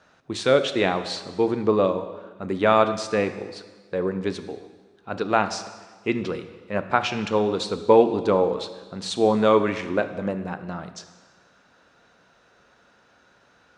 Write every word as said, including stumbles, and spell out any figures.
We searched the house, above and below, and the yard and stables. They were invisible. And at last, Hindley, in a passion, told us to bolt the doors, and swore nobody should let them in that night.